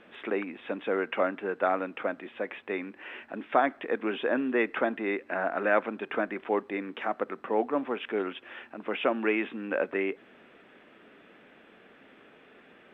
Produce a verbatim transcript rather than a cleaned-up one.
Sleaze since I returned to the Dáil in twenty sixteen. In fact, it was in the twenty eleven to twenty fourteen capital programme for schools, and for some reason uh, the